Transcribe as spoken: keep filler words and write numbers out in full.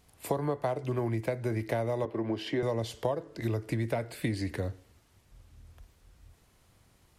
Forma part d'una unitat dedicada a la promoció de l'esport i l'activitat física.